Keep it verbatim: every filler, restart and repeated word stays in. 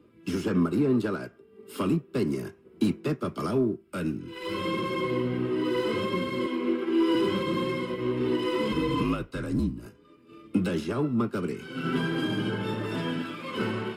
Josep Maria Angelat, Felip Penya i Pepa Palau en... La Teranyina, de Jaume Cabré.